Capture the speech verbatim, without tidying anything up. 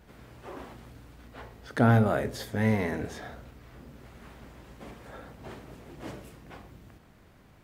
Skylights, fans.